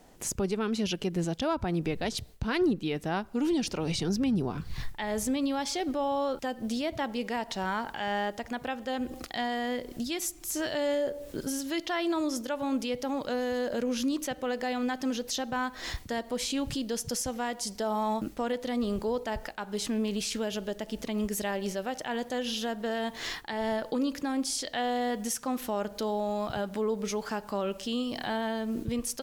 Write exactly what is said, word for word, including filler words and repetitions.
Spodziewam się, że kiedy zaczęła Pani biegać, Pani dieta również trochę się zmieniła. E, zmieniła się, bo ta dieta biegacza e, tak naprawdę e, jest e, zwyczajną, zdrową dietą. E, różnice polegają na tym, że trzeba te posiłki dostosować do pory treningu, tak abyśmy mieli siłę, żeby taki trening zrealizować, ale też, żeby e, uniknąć e, dyskomfortu, e, bólu brzucha, kolki, e, więc to